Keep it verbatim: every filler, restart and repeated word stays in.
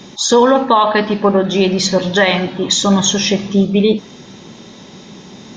Solo poche tipologie di sorgenti sono suscettibili